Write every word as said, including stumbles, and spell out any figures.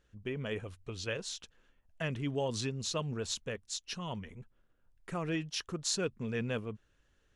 B may have possessed, and he was in some respects charming, courage could certainly never